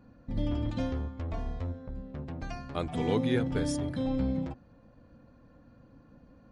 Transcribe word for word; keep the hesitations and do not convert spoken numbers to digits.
Антологија песник.